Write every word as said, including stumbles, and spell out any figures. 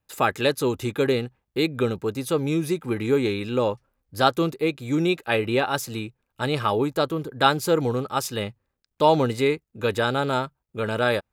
फाटल्या चवथीकडेन एक गणपतीचो म्युझिक विडियो येयिल्लो जातूंत एक युनिक आयडिया आसली आनी हांवूय तातूंत डान्सर म्हणून आसलें तो म्हणजे गजानाना गणराया